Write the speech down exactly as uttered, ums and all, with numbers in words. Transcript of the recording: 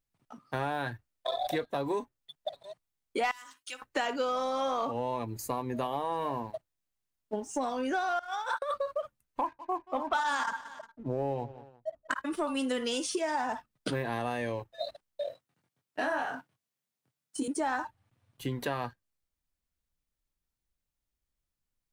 아, 귀엽다고? 야, 귀엽다고. 어, 감사합니다. 감사합니다. 오빠, 뭐, I'm from Indonesia. 네, 알아요. 아, 진짜. 진짜.